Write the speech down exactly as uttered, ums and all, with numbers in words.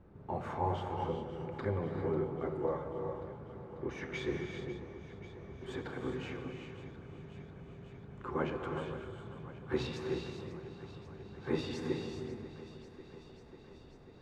En France, nous sommes très nombreux à croire au succès de cette révolution. Courage à tous. Résistez. Résistez.